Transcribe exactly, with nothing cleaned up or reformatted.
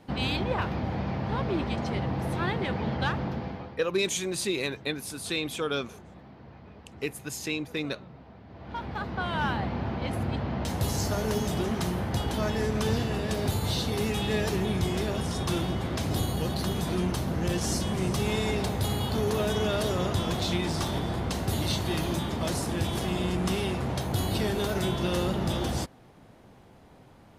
Değil ya. Tabii geçerim. Sana ne bundan? It'll be interesting to see, and, and it's the same sort of, it's the same thing that... Sarıldım kaleme, şiirler yazdım, oturdum resmini duvara çizdim, işlerim hasretini kenarda.